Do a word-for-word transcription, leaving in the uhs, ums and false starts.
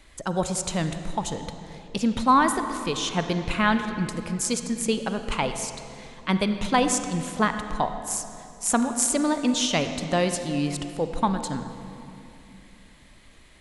are what is termed potted. It implies that the fish have been pounded into the consistency of a paste and then placed in flat pots, somewhat similar in shape to those used for pomatum.